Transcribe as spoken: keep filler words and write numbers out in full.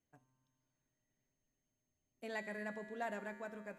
En la carrera popular habrá cuatro categorías.